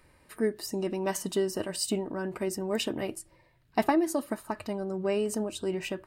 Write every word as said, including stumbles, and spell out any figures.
groups and giving messages at our student-run praise and worship nights, I find myself reflecting on the ways in which leadership